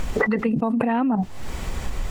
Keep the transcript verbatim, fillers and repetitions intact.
Você tem que comprar, mano.